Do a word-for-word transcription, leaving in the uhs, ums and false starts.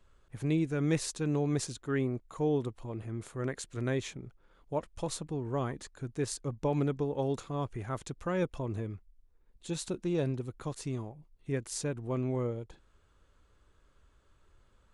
If neither Mister nor Missus Green called upon him for an explanation, what possible right could this abominable old harpy have to prey upon him? Just at the end of a cotillon he had said one word.